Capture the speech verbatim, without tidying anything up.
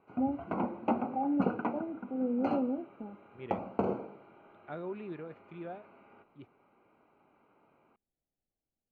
Miren, haga un libro, escriba y